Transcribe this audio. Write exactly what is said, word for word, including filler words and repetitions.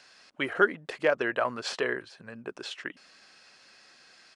We hurried together down the stairs and into the street.